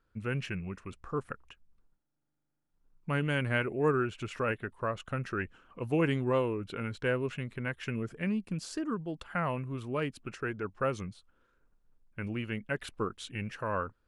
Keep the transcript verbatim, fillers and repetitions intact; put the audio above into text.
invention which was perfect. My men had orders to strike across country, avoiding roads and establishing connection with any considerable town whose lights betrayed their presence, and leaving experts in charge.